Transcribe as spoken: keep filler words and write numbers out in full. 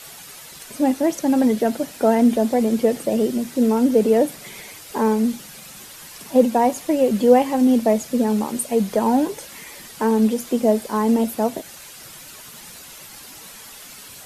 So my first one, I'm going to jump go ahead and jump right into it because I hate making long videos. Um, advice for you. Do I have any advice for young moms? I don't, um, just because I myself